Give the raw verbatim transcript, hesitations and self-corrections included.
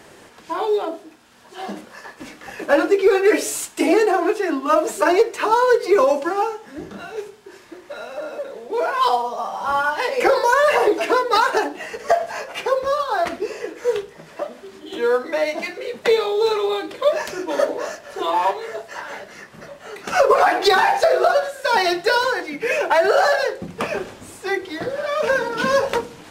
I don't think you understand how much I love Scientology, Oprah. Uh, uh, well, I... Come on, come on, come on. You're making me feel a little uncomfortable, Tom. Oh my gosh, I love Scientology. I love it.